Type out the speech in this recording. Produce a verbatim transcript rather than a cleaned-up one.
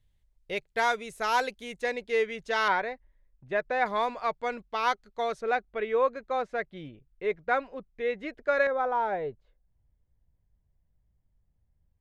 एकटा विशाल किचन के विचार, जतय हम अपन पाक कौशलक प्रयोग कऽ सकी, एकदम उत्तेजित करयवला अछि।